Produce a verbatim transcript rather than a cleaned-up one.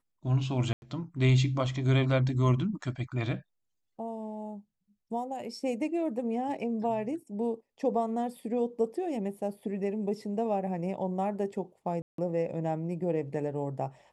Onu soracaktım. Değişik başka görevlerde gördün mü köpekleri? Aa, valla şeyde gördüm ya en bariz bu çobanlar sürü otlatıyor ya mesela sürülerin başında var hani onlar da çok faydalı ve önemli görevdeler orada.